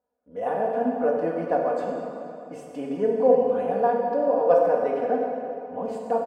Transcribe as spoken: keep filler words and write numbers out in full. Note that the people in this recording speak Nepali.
म्याराथन प्रतियोगितापछि स्टेडियमको माया लाग्दो अवस्था देखेर म स्तब्ध